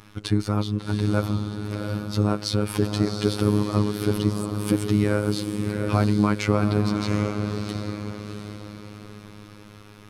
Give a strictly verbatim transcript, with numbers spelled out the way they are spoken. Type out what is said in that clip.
two thousand eleven, so that's uh, fifty, just over, over fifty, fifty years hiding my true identity.